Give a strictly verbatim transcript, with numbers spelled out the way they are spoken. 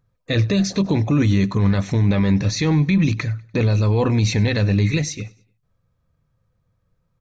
El texto concluye con una fundamentación bíblica de la labor misionera de la Iglesia.